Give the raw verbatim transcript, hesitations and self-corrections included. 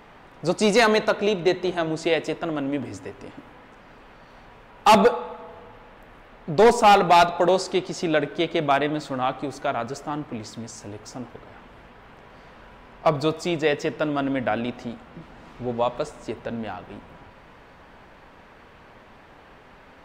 जो चीजें हमें तकलीफ देती हैं हम उसे अचेतन मन में भेज देते हैं। अब दो साल बाद पड़ोस के किसी लड़के के बारे में सुना कि उसका राजस्थान पुलिस में सिलेक्शन हो गया। अब जो चीज अचेतन मन में डाली थी वो वापस चेतन में आ गई।